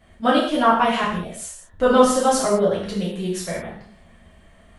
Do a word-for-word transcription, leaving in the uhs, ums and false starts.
Money cannot buy happiness, but most of us are willing to make the experiment.